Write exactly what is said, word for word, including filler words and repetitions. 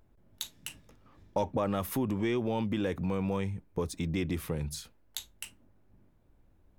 Okpa na food wey wan be like moi moi but e dey different.